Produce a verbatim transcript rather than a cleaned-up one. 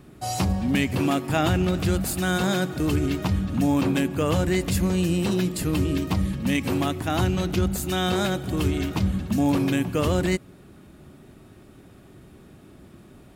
মেঘ মাখানো জ্যোৎস্না তুই মন করে ছুঁই ছুঁই, মেঘ মাখানো জ্যোৎস্না তুই মন করে